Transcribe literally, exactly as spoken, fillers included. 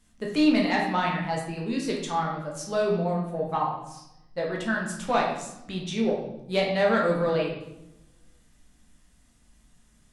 The theme in F minor has the elusive charm of a slow, mournful valse that returns twice, bejeweled, yet never overlaid.